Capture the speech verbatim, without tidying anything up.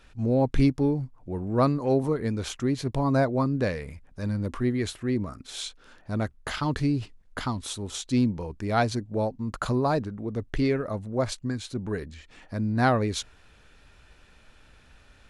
More people were run over in the streets upon that one day than in the previous three months, and a county council steamboat, the Isaac Walton, collided with a pier of Westminster Bridge and narrowly